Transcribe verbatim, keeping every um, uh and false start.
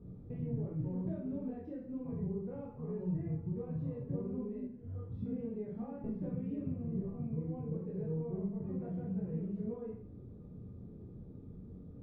Dăm nume, acest nume cu drag, cu respect, deoarece este un nume plin de har. Stăruim cum Ioan Botezătorul a făcut, așa să fim și noi.